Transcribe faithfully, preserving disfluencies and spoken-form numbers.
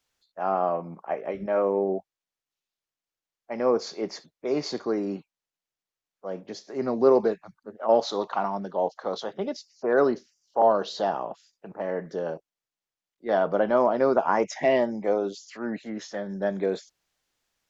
Um, I, I know I know it's it's basically like just in a little bit also kind of on the Gulf Coast. So I think it's fairly far south compared to yeah, but I know I know the I ten goes through Houston, then goes